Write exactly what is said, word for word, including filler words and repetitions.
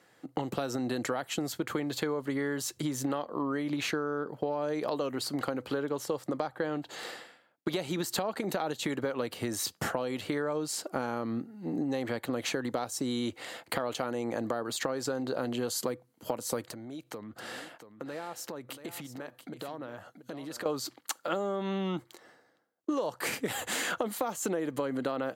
unpleasant interactions between the two over the years. He's not really sure why, although there's some kind of political stuff in the background. But yeah, he was talking to Attitude about like his Pride heroes, um, name checking like Shirley Bassey, Carol Channing, and Barbara Streisand, and just like what it's like to meet them. And they asked like they if asked, he'd met like, Madonna, Madonna, and he just goes, um, look, I'm fascinated by Madonna.